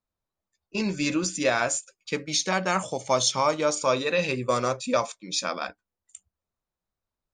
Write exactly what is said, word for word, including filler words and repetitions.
این ویروسی است که بیشتر در خفاش‌ها یا سایر حیوانات یافت می‌شود.